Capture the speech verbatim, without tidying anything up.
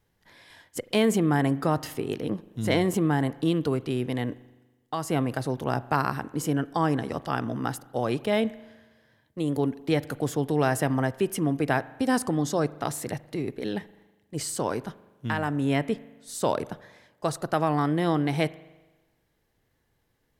Se ensimmäinen gut feeling, mm. se ensimmäinen intuitiivinen asia, mikä sulla tulee päähän, niin siinä on aina jotain mun mielestä oikein. Niin kun, tiedätkö, kun sulla tulee semmoinen, että vitsi, mun pitää, pitäisikö mun soittaa sille tyypille, niin soita. Mm. Älä mieti, soita. Koska tavallaan ne on ne het...